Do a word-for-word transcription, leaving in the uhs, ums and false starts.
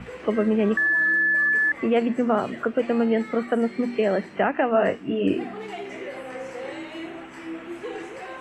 чтобы меня не... Я, видимо, в какой-то момент просто насмотрелась всякого, и